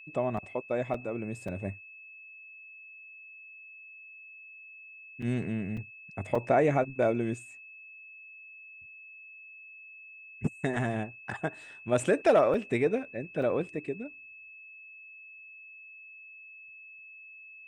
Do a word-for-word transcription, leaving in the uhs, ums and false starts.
طبعا هتحط اي حد قبل ميسي، انا فاهم. امم هتحط اي حد قبل ميسي. بس انت لو قلت كده، انت لو قلت كده.